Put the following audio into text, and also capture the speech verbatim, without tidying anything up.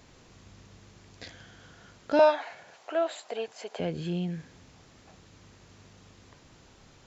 ка плюс тридцать один